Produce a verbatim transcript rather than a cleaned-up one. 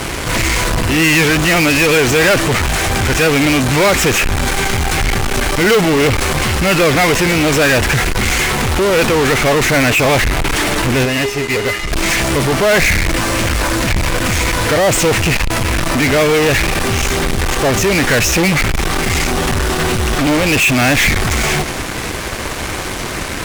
И ежедневно делаешь зарядку хотя бы минут двадцать, любую, но должна быть именно зарядка, то это уже хорошее начало для занятий бега. Покупаешь кроссовки беговые, спортивный костюм, ну и начинаешь